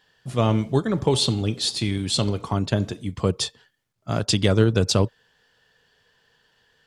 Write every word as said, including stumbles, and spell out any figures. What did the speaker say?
Um, we're going to post some links to some of the content that you put uh, together that's out